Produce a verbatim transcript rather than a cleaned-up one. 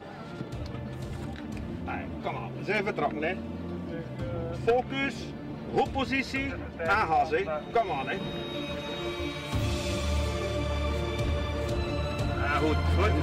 Alright, kom op, we zijn vertrokken hè. Focus, hoekpositie, aangas hè. Kom on hè. Ah goed, goed.